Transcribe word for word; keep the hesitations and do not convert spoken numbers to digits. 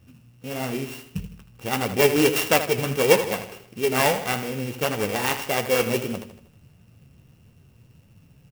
You know, he's kind of what we expected him to look like. You know, I mean, he's kind of relaxed out there making the